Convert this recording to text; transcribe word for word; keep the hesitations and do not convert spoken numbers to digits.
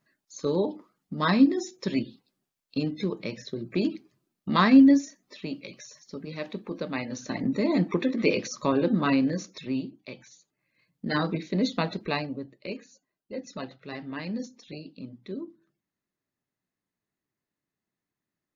So minus three into x will be minus three x. So we have to put a minus sign there and put it in the x column, minus three x. Now we finished multiplying with x. Let's multiply minus three into